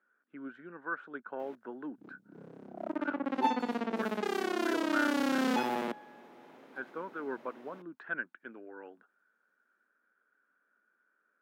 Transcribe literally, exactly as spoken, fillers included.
He was universally called the Loot. As though there were but one lieutenant in the world.